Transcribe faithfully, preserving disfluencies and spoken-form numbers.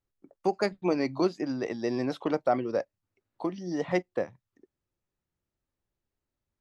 فكك من الجزء اللي اللي الناس كلها بتعمله ده، كل حتة